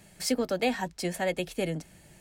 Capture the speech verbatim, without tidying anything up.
お仕事で発注されてきてるん